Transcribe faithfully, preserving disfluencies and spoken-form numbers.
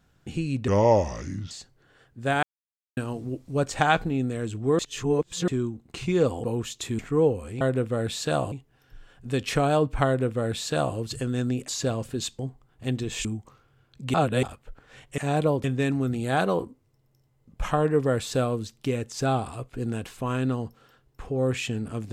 he dies, that, you know, what's happening there is we're supposed to kill, supposed to destroy part of ourselves, the child part of ourselves, and then the self is and to get up. Adult, and then when the adult part of ourselves gets up in that final portion of the